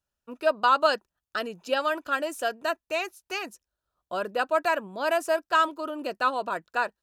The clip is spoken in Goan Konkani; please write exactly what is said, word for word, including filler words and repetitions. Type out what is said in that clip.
सामक्यो बाबत आनी जेवण खाणूय सद्दां तेंच तेंच. अर्द्या पोटार मरसर काम करून घेता हो भाटकार.